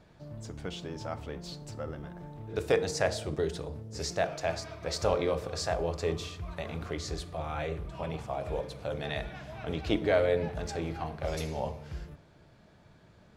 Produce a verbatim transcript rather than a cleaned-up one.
to push these athletes to their limit. The fitness tests were brutal. It's a step test. They start you off at a set wattage, it increases by twenty-five watts per minute, and you keep going until you can't go anymore.